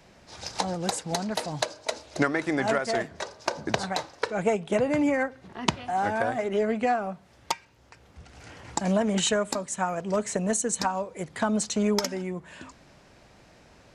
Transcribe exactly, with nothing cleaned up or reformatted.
Oh, it looks wonderful. No, making the dressing. Okay. It's... All right. Okay, get it in here. Okay. All okay. right, here we go. And let me show folks how it looks. And this is how it comes to you, whether you